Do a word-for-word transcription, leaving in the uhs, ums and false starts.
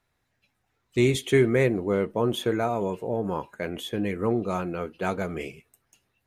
These two men were Bonsilao of Ormoc and Sinirungan of Dagami.